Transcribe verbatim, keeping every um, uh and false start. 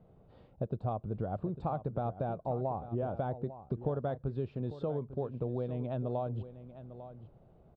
at the top of the draft. We've talked about that a lot. The fact that the quarterback position is so important to winning, and the longevity